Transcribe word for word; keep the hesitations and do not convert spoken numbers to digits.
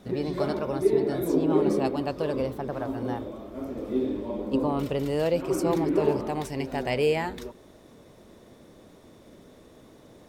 Vienen con otro conocimiento encima, uno se da cuenta de todo lo que les falta por aprender. Y como emprendedores que somos, todos los que estamos en esta tarea,